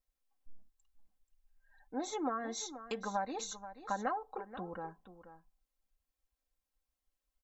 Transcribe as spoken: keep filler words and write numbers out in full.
Нажимаешь и говоришь «Канал Культура».